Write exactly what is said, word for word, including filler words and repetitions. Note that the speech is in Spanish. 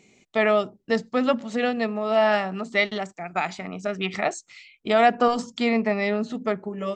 pero después lo pusieron de moda, no sé, las Kardashian y esas viejas, y ahora todos quieren tener un super